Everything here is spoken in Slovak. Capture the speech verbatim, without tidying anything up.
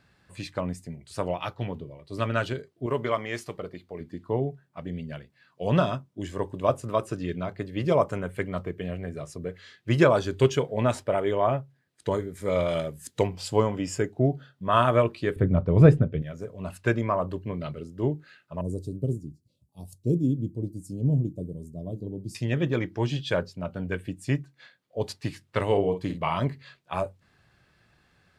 fiškálny stimul. To sa volá akomodovala. To znamená, že urobila miesto pre tých politikov, aby míňali. Ona už v roku dvadsať dvadsaťjeden, keď videla ten efekt na tej peňažnej zásobe, videla, že to, čo ona spravila v, to, v, v tom svojom výseku, má veľký efekt na tie ozajstné peniaze. Ona vtedy mala dupnúť na brzdu a mala začať brzdiť. A vtedy by politici nemohli tak rozdávať, lebo by si nevedeli požičať na ten deficit od tých trhov, od tých bank a